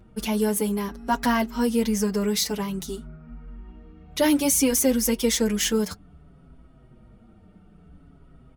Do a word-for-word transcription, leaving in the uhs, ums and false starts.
رکیا زینب و قلب‌های ریز و درشت و رنگی. جنگ سی و سه روزه که شروع شد